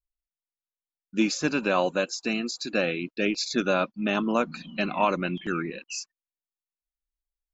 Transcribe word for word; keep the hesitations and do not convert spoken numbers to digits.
The citadel that stands today dates to the Mamluk and Ottoman periods.